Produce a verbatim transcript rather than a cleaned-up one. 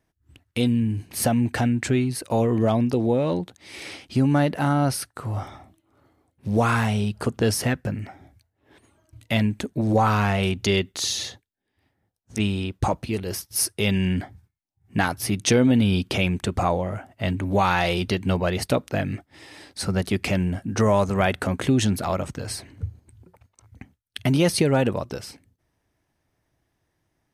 in some countries or around the world. You might ask, why could this happen? And why did the populists in Nazi Germany came to power? And why did nobody stop them? So that you can draw the right conclusions out of this. And yes, you're right about this.